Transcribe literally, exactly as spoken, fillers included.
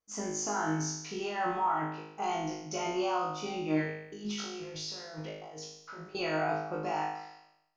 and sons, Pierre Marc and Daniel Junior each later served as Premier of Quebec.